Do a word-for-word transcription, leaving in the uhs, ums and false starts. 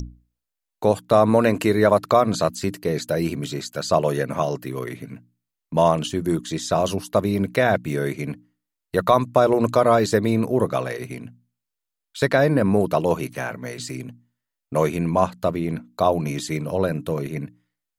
Kohtaan monenkirjavat kansat sitkeistä ihmisistä salojen haltioihin, maan syvyyksissä asustaviin kääpiöihin ja kamppailun karaisemiin urgaleihin, sekä ennen muuta lohikäärmeisiin, noihin mahtaviin, kauniisiin olentoihin,